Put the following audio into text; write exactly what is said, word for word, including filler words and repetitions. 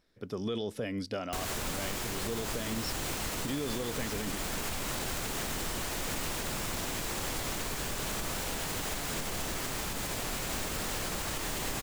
But the little things done often, right? So those little things, you do those little things, I think.